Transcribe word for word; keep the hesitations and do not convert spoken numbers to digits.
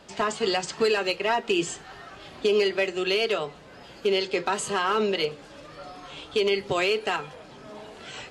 Estás en la escuela de gratis, y en el verdulero, y en el que pasa hambre, y en el poeta.